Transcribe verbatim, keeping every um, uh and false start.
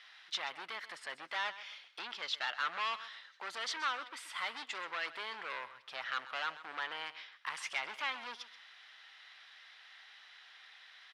جدید اقتصادی در این کشور. اما گزارش مربوط به سگ جو بایدن رو که همکارم هومن عسکری تهیه